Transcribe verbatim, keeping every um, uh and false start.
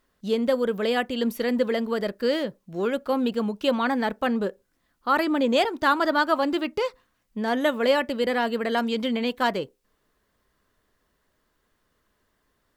எந்த ஒரு விளையாட்டிலும் சிறந்து விளங்குவதற்கு ஒழுக்கம் மிக முக்கியமான நற்பண்பு. அரை மணி நேரம் தாமதமாக வந்துவிட்டு நல்ல விளையாட்டு வீரராகிவிடலாம் என்று நினைக்காதே.